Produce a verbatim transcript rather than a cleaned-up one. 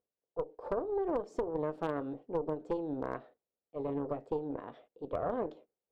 Och kommer då solen fram någon timma eller några timmar idag